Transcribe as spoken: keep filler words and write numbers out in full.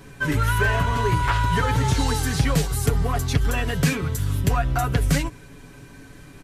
Big family, yo, the choice is yours, so what you plan to do? What other thing?